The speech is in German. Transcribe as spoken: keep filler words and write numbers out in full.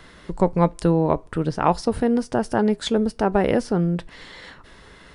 Gucken, ob du, ob du das auch so findest, dass da nichts Schlimmes dabei ist und